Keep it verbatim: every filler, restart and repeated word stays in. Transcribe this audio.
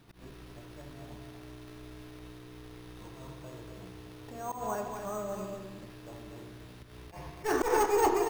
They all like Charlie.